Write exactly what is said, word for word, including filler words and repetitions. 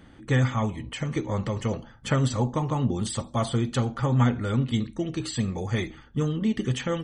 嘅校園槍擊案當中，槍手剛剛滿十八歲就購買兩件攻擊性武器，用呢啲嘅槍